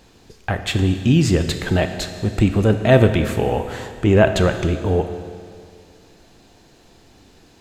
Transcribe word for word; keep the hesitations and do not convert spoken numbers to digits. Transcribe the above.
actually easier to connect with people than ever before, be that directly or